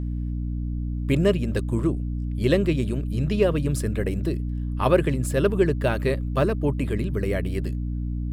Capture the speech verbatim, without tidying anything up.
பின்னர் இந்தக் குழு இலங்கையையும் இந்தியாவையும் சென்றடைந்து அவர்களின் செலவுகளுக்காக பல போட்டிகளில் விளையாடியது.